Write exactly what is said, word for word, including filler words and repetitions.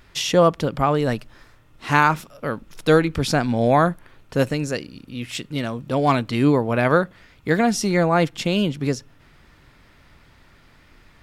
show up to probably like half or thirty percent more to the things that you should, you know, don't want to do or whatever, you're going to see your life change because